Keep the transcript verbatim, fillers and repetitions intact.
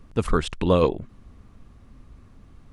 The first blow.